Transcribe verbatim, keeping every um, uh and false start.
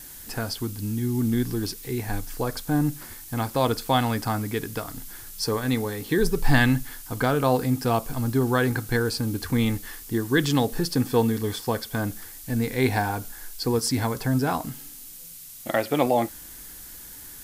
test with the new Noodler's Ahab Flex pen, and I thought it's finally time to get it done. So anyway, here's the pen. I've got it all inked up. I'm going to do a writing comparison between the original piston fill Noodler's Flex pen and the Ahab. So let's see how it turns out. Alright, it's been a long